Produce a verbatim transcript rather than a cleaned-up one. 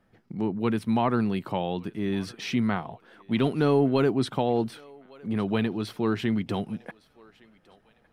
what is modernly called is Shimao. We don't know what it was called, you know, when it was flourishing. We don't